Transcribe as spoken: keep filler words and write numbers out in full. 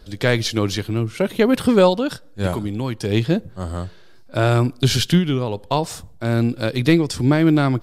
De kijkerssynode zeggen, nou, zeg, jij bent geweldig. Ja. Die kom je nooit tegen. Uh-huh. Um, dus ze stuurden er al op af. En uh, ik denk wat voor mij met name